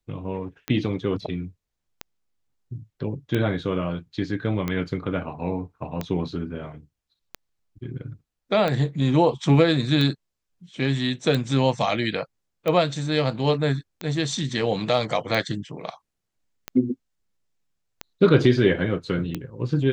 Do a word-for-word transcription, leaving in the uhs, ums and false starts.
然后避重就轻，都就像你说的啊其实根本没有政客在好好好好做事这样，觉得当然你，你如果除非你是学习政治或法律的，要不然其实有很多那那些细节我们当然搞不太清楚啦。这个其实也很有争议的。我是觉